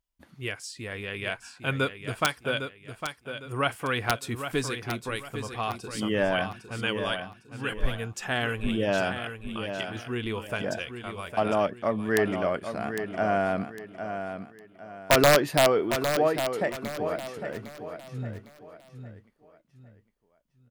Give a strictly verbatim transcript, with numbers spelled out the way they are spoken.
Yes, yeah, yeah, yeah. Yes, yeah and the, yeah, yeah. the fact that the, the fact that the referee had to physically break them apart at some yeah. point, and they were yeah. like ripping and tearing each yeah. other. Like, yeah. It was really authentic. Yeah. I like. I like. I really liked that. Really um, um, I liked how it was quite technical, actually.